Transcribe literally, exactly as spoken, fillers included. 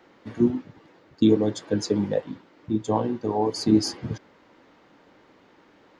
Drew Theological Seminary, he joined the Overseas Mission.